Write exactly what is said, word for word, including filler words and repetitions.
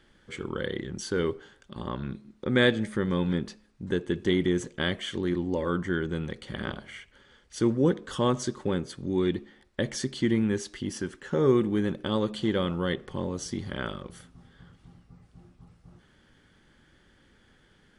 array. And so um, imagine for a moment that the data is actually larger than the cache. So what consequence would executing this piece of code with an allocate on write policy have?